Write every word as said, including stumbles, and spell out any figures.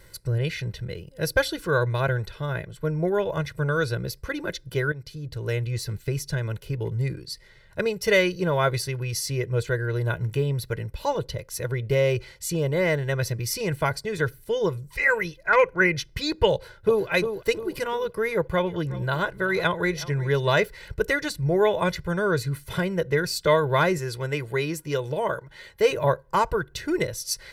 explanation to me, especially for our modern times, when moral entrepreneurism is pretty much guaranteed to land you some FaceTime on cable news. I mean, today, you know, obviously we see it most regularly not in games, but in politics. Every day, C N N and M S N B C and Fox News are full of very outraged people who I who, think who, we can all agree are probably, probably not very outraged, outraged in real life, but they're just moral entrepreneurs who find that their star rises when they raise the alarm. They are opportunists.